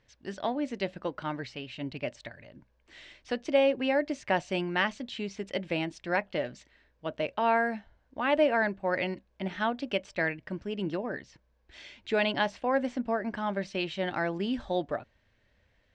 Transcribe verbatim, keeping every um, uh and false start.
is always a difficult conversation to get started. So today we are discussing Massachusetts Advanced Directives, what they are, why they are important, and how to get started completing yours. Joining us for this important conversation are Lee Holbrook.